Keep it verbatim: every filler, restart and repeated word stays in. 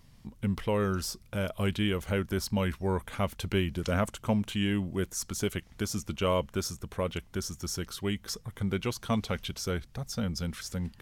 employers' uh, idea of how this might work have to be? Do they have to come to you with specific, this is the job, this is the project, this is the six weeks, or can they just contact you to say, that sounds interesting,